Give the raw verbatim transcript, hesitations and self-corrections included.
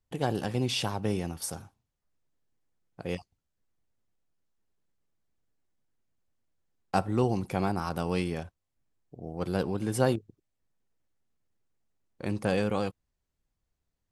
ارجع للاغاني الشعبيه نفسها. هي قبلهم كمان عدويه، واللي, واللي زيه. انت ايه رايك؟